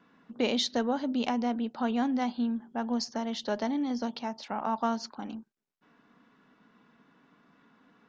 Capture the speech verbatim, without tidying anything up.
به اشتباه بیادبی پایان دهیم و گسترش دادن نزاکت را آغاز کنیم.